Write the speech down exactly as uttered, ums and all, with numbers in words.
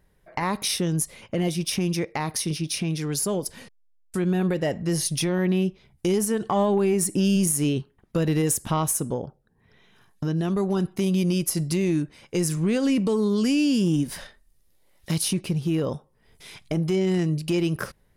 actions. And as you change your actions, you change your results. Remember that this journey isn't always easy, but it is possible. The number one thing you need to do is really believe that you can heal. And then getting